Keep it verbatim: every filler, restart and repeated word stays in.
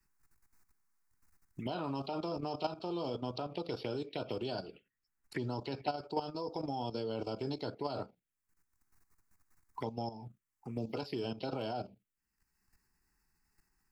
Bueno, no tanto, no tanto lo, no tanto que sea dictatorial, sino que está actuando como de verdad tiene que actuar, como, como un presidente real.